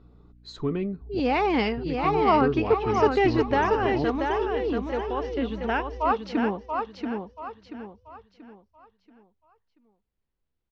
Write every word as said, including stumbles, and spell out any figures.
Swimming? Yeah, yeah. O que, que eu posso te ajudar? Vamos aí. Se eu posso te ajudar, ótimo, ótimo, ótimo, ótimo, ótimo.